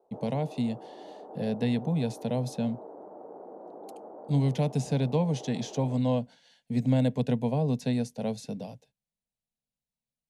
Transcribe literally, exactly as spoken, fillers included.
парафії, де я був, я старався ну, вивчати середовище, і що воно від мене потребувало, це я старався дати.